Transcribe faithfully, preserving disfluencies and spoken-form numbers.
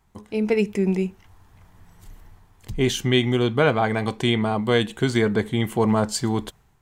Én pedig Tündi. És még mielőtt belevágnánk a témába, egy közérdekű információt